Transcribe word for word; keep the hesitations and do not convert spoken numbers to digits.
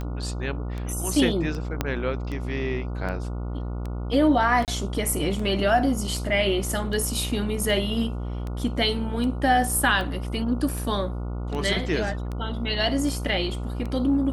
no cinema, com Sim, certeza foi melhor do que ver em casa. eu acho que assim, as melhores estreias são desses filmes aí que tem muita saga, que tem muito fã, Com né? Eu certeza. acho que são as melhores estreias, porque todo mundo